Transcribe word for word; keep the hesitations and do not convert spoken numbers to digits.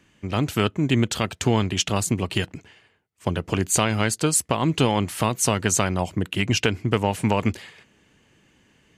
Landwirten, die mit Traktoren die Straßen blockierten. Von der Polizei heißt es, Beamte und Fahrzeuge seien auch mit Gegenständen beworfen worden.